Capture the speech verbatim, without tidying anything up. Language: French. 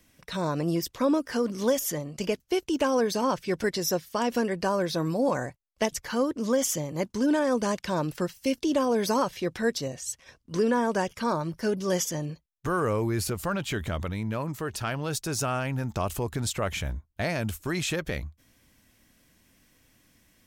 dot com and use promo code LISTEN to get fifty dollars off your purchase of five hundred dollars or more. That's code LISTEN at Blue Nile dot com for fifty dollars off your purchase. Blue Nile dot com, code LISTEN. Burrow is a furniture company known for timeless design and thoughtful construction, and free shipping.